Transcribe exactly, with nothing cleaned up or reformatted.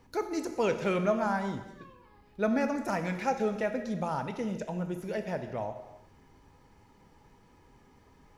ก็นี่จะเปิดเทอมแล้วไงแล้วแม่ต้องจ่ายเงินค่าเทอมแกตั้งกี่บาทนี่แกยังจะเอาเงินไปซื้อ ไอแพด อีกหรอ